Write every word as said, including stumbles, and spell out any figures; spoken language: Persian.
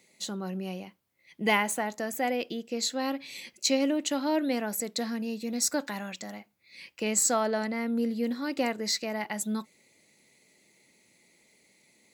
شمار می آید. در سرتاسر این کشور چهل و چهار میراث جهانی یونسکو قرار داره که سالانه میلیون ها گردشگر از نقاط